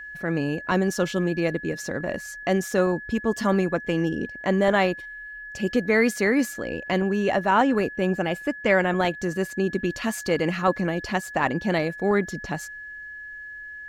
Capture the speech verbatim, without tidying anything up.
for me. I'm in social media to be of service. And so people tell me what they need. And then I take it very seriously and we evaluate things. And I sit there and I'm like, does this need to be tested? And how can I test that? And can I afford to test?